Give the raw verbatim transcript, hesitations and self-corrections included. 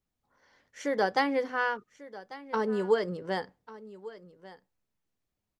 是的，但是他啊，你问你问。